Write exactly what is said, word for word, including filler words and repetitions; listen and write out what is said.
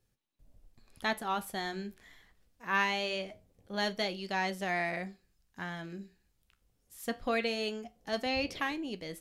That's awesome. I love that you guys are um, supporting a very tiny business.